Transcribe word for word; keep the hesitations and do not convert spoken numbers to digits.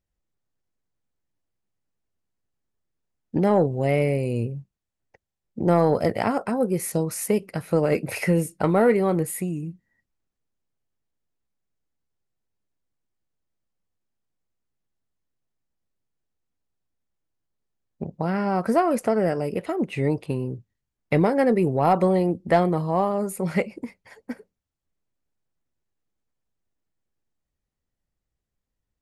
No way. No, and I I would get so sick, I feel like, because I'm already on the sea. Wow, because I always thought of that, like, if I'm drinking, am I gonna be wobbling down the halls? Like,